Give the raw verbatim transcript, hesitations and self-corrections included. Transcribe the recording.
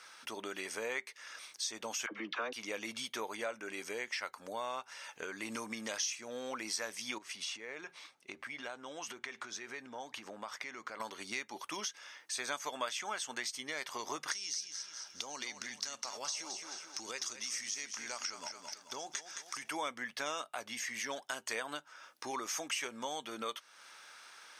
autour de l'évêque. C'est dans ce bulletin qu'il y a l'éditorial de l'évêque chaque mois, euh, les nominations, les avis officiels, et puis l'annonce de quelques événements qui vont marquer le calendrier pour tous. Ces informations, elles sont destinées à être reprises dans les bulletins paroissiaux pour être diffusées plus largement. Donc, plutôt un bulletin à diffusion interne pour le fonctionnement de notre